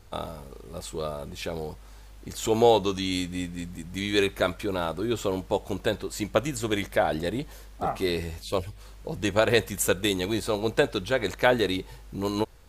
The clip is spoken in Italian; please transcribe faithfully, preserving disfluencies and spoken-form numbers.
la sua, diciamo, il suo modo di, di, di, di vivere il campionato. Io sono un po' contento, simpatizzo per il Cagliari Ah, perché sono- ho dei parenti in Sardegna, quindi sono contento già che il Cagliari non, non